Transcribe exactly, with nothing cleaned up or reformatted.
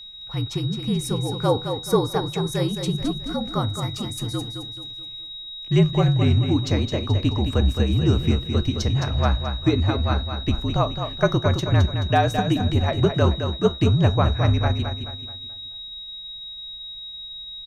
Hành chính khi sổ hộ khẩu, sổ tạm trú giấy chính thức không còn giá trị sử dụng. Liên quan đến vụ cháy tại công ty cổ phần giấy Lửa Việt ở thị trấn Hạ Hòa, huyện Hạ Hòa, tỉnh Phú Thọ, các cơ quan chức năng đã xác định thiệt hại bước đầu ước tính là khoảng hai mươi ba tỷ đồng.